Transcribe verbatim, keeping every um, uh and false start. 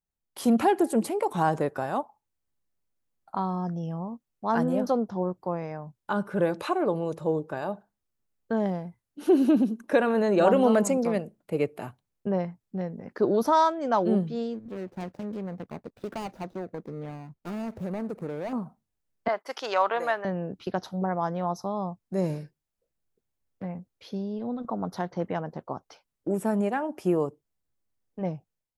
긴팔도 좀 챙겨가야 될까요? 아니요. 아니요? 완전 더울 거예요. 아, 그래요? 팔을 너무 더울까요? 네. 그러면은 여름 완전 옷만 완전. 챙기면 되겠다. 네, 네네. 그 우산이나 응. 우비를 잘 챙기면 될 것 같아요. 비가 자주 오거든요. 아, 대만도 그래요? 네, 특히 네. 여름에는 비가 정말 많이 와서, 네. 네, 비 오는 것만 잘 대비하면 될 것 같아요. 우산이랑 비옷. 네.